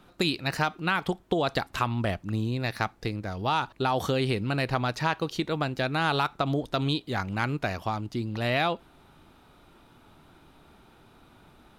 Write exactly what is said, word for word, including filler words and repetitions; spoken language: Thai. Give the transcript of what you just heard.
ตินะครับนาคทุกตัวจะทำแบบนี้นะครับเพียงแต่ว่าเราเคยเห็นมันในธรรมชาติก็คิดว่ามันจะน่ารักตะมุตะมิอย่างนั้นแต่ความจริงแล้ว